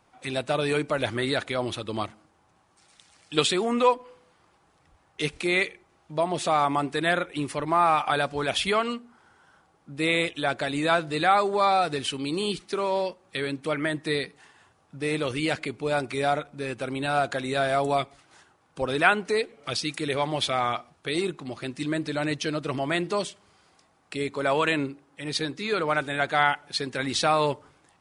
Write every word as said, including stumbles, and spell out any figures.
en la tarde de hoy para las medidas que vamos a tomar. Lo segundo es que vamos a mantener informada a la población de la calidad del agua, del suministro, eventualmente de los días que puedan quedar de determinada calidad de agua por delante. Así que les vamos a pedir, como gentilmente lo han hecho en otros momentos, que colaboren en ese sentido. Lo van a tener acá centralizado